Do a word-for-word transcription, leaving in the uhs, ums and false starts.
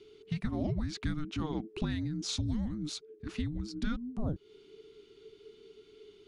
He could always get a job playing in saloons if he was dead broke.